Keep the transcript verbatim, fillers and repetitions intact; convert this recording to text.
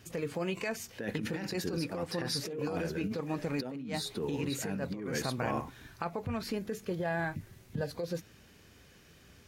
telefónicas y frente a estos micrófonos sus servidores Víctor Monterrentería y Griselda Torres Zambrano. ¿A poco no sientes que ya las cosas